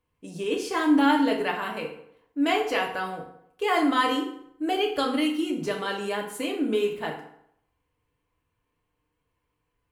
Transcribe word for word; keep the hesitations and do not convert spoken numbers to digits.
یہ شاندار لگ رہا ہے! میں چاہتا ہوں کہ الماری میرے کمرے کی جمالیات سے میل کھائے۔